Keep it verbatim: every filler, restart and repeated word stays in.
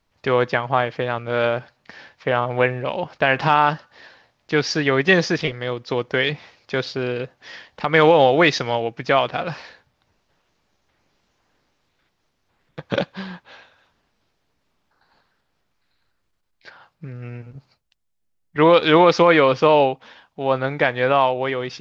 对我讲话也非常的非常温柔，但是他就是有一件事情没有做对，就是他没有问我为什么我不叫他了。嗯，如果如果说有时候我能感觉到我有一些